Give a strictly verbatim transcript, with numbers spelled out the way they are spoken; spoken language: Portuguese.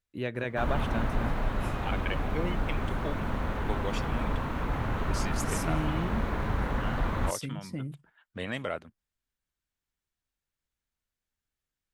E agregar bastante, né? Agrega. Eu tem muito pouco. Eu gosto muito desse stand-up. Sim, Ótimo, sim, sim. Bem lembrado.